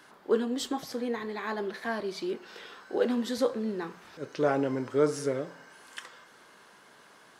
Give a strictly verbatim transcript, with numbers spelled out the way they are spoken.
وإنهم مش مفصولين عن العالم الخارجي وإنهم جزء منا. طلعنا من غزة